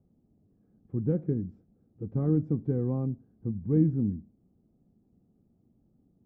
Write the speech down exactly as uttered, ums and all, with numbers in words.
For decades, the tyrants of Tehran have brazenly